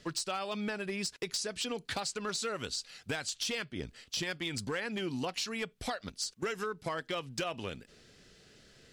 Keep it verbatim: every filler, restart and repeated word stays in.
style amenities, exceptional customer service. That's Champion. Champion's brand new luxury apartments, River Park of Dublin.